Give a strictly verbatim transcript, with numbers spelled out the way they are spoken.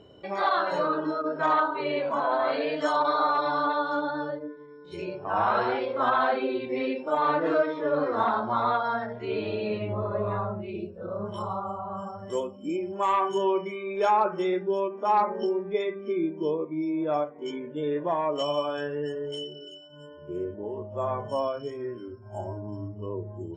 অনুতাপে হয় লয়, শিখায় পারিবে পরশ আমার দেব অমৃতময়। প্রতিমা গড়িয়া দেবতা পূজেছি গড়িয়াছি দেবালয়, দেবতা কহেন অন্ধ